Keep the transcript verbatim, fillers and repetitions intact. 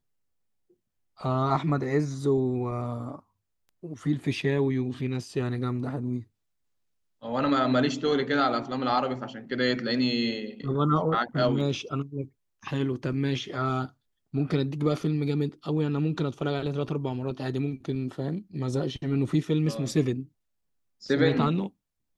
آه احمد عز و... آه، وفي الفيشاوي وفي ناس يعني جامده حلوين. هو انا ما- ماليش تقل كده على الافلام العربي، فعشان كده إيه طب تلاقيني انا مش أقول- معاك طب قوي. ماشي انا أقول لك. حلو طب ماشي آه ممكن اديك بقى فيلم جامد قوي، انا ممكن اتفرج عليه ثلاث اربع مرات عادي، ممكن فاهم ما زهقش منه. في فيلم اسمه اه، سيفن، سمعت سيفن. عنه؟